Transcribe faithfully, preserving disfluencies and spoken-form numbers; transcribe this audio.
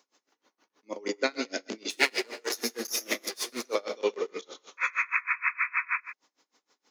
Mauritània i Nigèria no presenten senyalitzacions de la data del professor.